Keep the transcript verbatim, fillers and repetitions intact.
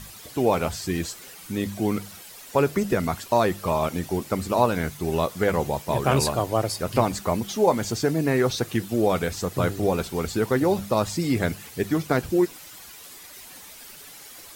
tuoda siis niin kuin paljon pitemmäksi aikaa niin kuin tämmöisellä alennetulla verovapaudella. Ja Tanskaan varsinkin. Ja Tanskaan, mutta Suomessa se menee jossakin vuodessa tai mm. puolessa vuodessa, joka johtaa siihen, että just näitä hui...